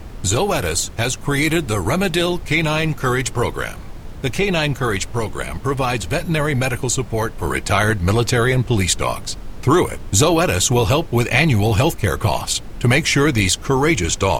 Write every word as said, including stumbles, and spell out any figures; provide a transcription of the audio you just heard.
Zoetis has created the Remedill Canine Courage Program. The Canine Courage Program provides veterinary medical support for retired military and police dogs. Through it, Zoetis will help with annual health care costs to make sure these courageous dogs